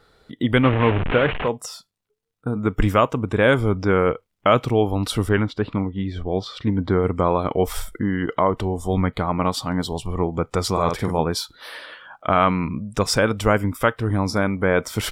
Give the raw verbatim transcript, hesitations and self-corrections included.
Ik ben ervan overtuigd dat de private bedrijven de uitrol van surveillance technologie, zoals slimme deurbellen of uw auto vol met camera's hangen, zoals bijvoorbeeld bij Tesla het geval is, um, dat zij de driving factor gaan zijn bij het